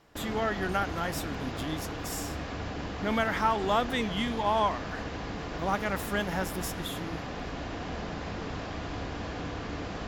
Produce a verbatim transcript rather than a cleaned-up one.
you are, you're not nicer than Jesus. No matter how loving you are. Well, I got a friend that has this issue.